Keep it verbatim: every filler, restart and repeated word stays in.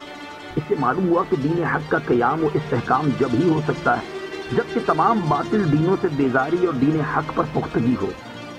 इससे मालूम हुआ कि दीन हक का क़याम और इस्तेहकाम जब ही हो सकता है जबकि तमाम बातिल दीनों से बेजारी और दीन हक पर पुख्तगी हो।